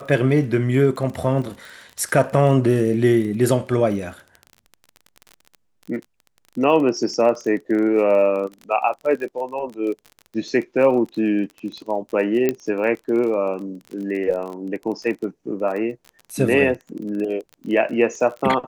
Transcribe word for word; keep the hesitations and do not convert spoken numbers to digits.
permet de mieux comprendre ce qu'attendent les, les employeurs. Non, mais c'est ça, c'est que euh, bah après, dépendant de, du secteur où tu, tu seras employé, c'est vrai que euh, les, euh, les conseils peuvent, peuvent varier. C'est mais il y a, y a certains,